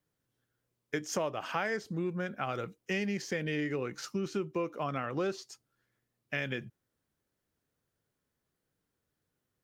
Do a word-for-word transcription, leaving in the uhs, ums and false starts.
It saw the highest movement out of any San Diego exclusive book on our list, and it